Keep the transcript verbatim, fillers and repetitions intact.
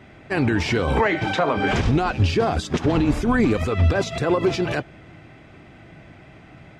Anders Show. Great television. Not just twenty-three of the best television episodes.